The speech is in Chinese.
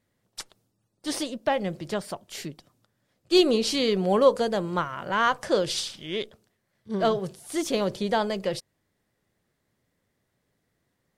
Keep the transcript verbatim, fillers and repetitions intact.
就是一般人比较少去的。第一名是摩洛哥的马拉克什，嗯、呃，我之前有提到那个